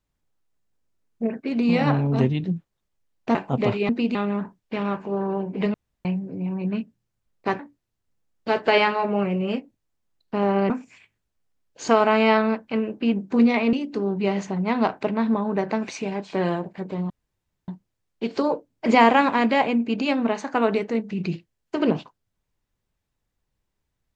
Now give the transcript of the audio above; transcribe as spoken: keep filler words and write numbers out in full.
Berarti dia Mm, eh, jadi itu tak dari apa? yang yang yang aku dengar yang, yang ini kata, kata yang ngomong ini eh, seorang yang N P, punya N P itu biasanya nggak pernah mau datang ke psikiater katanya. Itu jarang ada N P D yang merasa kalau dia itu N P D. Itu benar.